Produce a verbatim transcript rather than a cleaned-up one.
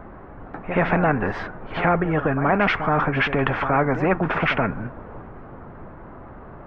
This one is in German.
Herr Fernandes, ich habe Ihre in meiner Sprache gestellte Frage sehr gut verstanden.